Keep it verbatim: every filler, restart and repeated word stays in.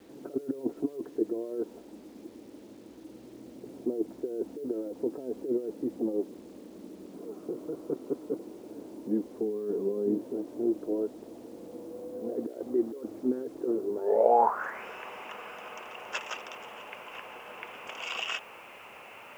Connor don't smoke cigars. He smokes uh, cigarettes. What kind of cigarettes do you smoke? Newport, Lloyd. That's Newport. And I got the Dutch Masters, man.